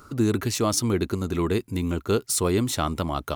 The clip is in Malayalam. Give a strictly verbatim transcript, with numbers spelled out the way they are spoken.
ദീർഘശ്വാസം എടുക്കുന്നതിലൂടെ നിങ്ങൾക്ക് സ്വയം ശാന്തമാക്കാം.